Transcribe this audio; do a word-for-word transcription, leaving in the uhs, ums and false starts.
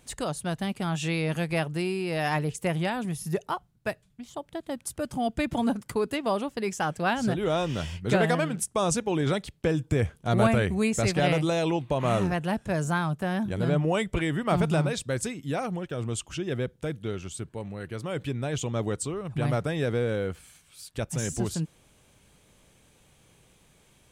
En tout cas, ce matin, quand j'ai regardé à l'extérieur, je me suis dit « Ah! » Ben, ils sont peut-être un petit peu trompés pour notre côté. Bonjour, Félix-Antoine. Salut, Anne. Ben, j'avais quand même une petite pensée pour les gens qui pelletaient à matin. Oui, oui, c'est vrai. Parce qu'elle avait de l'air lourde pas mal. Elle avait de l'air pesante. Hein? Il y en avait moins que prévu. Mais en mm-hmm. fait, la neige, ben, tu sais, hier, moi, quand je me suis couché, il y avait peut-être, de, je sais pas, moi, quasiment un pied de neige sur ma voiture. Puis ouais. un matin, il y avait quatre à cinq pouces. Une...